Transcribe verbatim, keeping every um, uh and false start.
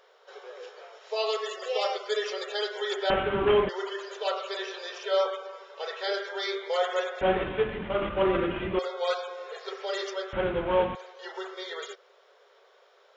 Follow me from start to finish. On the count of three, you're back to the room. You're with me from start to finish in this show. On the count of three, my red pen is fifty times funnier than she thought it was. It's the funniest red pen in the world. You're with me. You're